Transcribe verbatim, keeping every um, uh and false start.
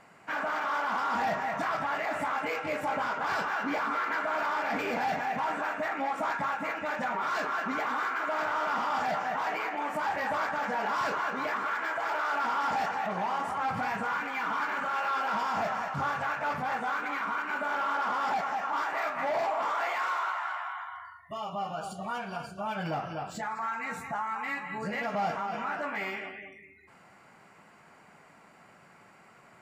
नजर आ रहा है, जाफर सादिक की सदाकत यहाँ नजर आ रही है, हजरत मूसा कासिम का जमाल यहाँ नजर आ रहा है, अली मूसा रिजा का जलाल यहाँ नजर आ रहा है, गौस का फैजान यहाँ नजर आ रहा है, ख्वाजा का फैजान यहाँ नजर आ रहा है। अरे वो आया, वाह वाह वाह, सुभान अल्लाह सुभान अल्लाह। शमानिस्तान गुले मोहम्मद में